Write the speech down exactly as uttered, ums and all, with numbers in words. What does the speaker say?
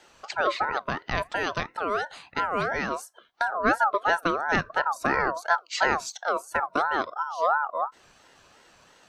To be sure that after I got through it, I realized it wasn't because they weren't themselves, and just as something else.